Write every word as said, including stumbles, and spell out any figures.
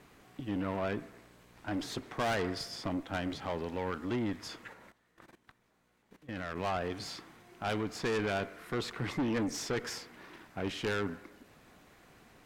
You know, I, I'm surprised sometimes how the Lord leads in our lives. I would say that First Corinthians six, I shared